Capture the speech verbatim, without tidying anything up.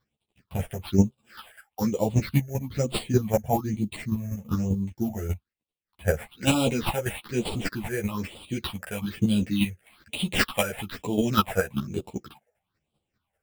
Prestation. Und auf dem Spielbodenplatz hier in Sankt Pauli gibt es einen ähm, Google-Test. Ja, das habe ich letztens gesehen auf YouTube, da habe ich mir die Kiezstreife zu Corona-Zeiten angeguckt.